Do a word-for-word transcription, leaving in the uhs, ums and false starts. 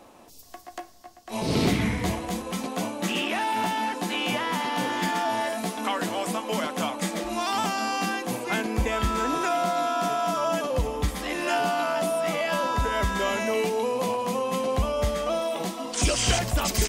Yes, yes. Carry on some boy attacks. And them no know. Them no know. Just take some.